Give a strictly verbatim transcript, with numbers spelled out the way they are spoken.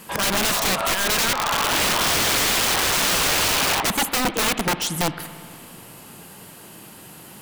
Prime Minister of Canada. Assistant Edward Zieg.